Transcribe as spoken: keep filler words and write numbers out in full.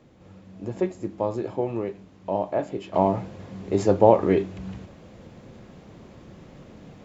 The Fixed Deposit Home Rate, or F H R, is a board rate